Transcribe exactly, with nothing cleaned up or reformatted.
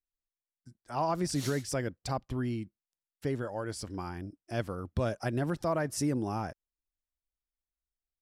obviously Drake's like a top three favorite artist of mine ever, but I never thought I'd see him live.